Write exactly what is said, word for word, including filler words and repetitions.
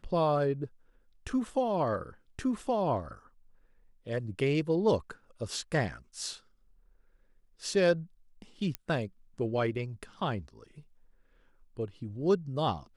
replied, "Too far, too far," and gave a look askance. Said he thanked the whiting kindly, but he would not